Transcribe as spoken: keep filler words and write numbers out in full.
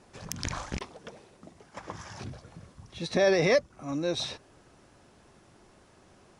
Just had a hit on this